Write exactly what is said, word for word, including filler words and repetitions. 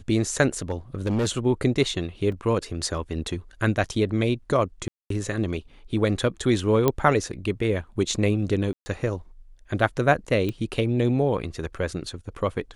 being sensible of the miserable condition he had brought himself into, and that he had made God to be his enemy, he went up to his royal palace at Gibeah, which name denotes a hill. And after that day he came no more into the presence of the prophet.